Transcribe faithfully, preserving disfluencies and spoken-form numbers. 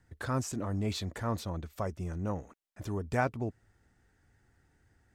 the constant our nation counts on to fight the unknown, and through adaptable